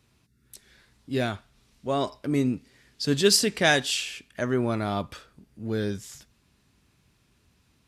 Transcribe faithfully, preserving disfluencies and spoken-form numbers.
Yeah. Well, I mean, so just to catch everyone up with